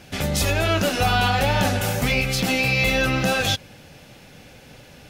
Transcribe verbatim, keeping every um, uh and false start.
To the light and reach me in the